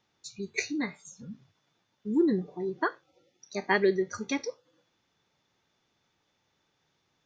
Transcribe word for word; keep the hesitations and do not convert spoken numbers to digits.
Je suis Trimation. Vous ne me croyez pas capable de truc à tout?